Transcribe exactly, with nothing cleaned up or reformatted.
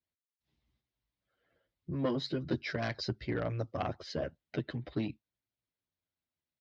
Most of the tracks appear on the box set "The Complete".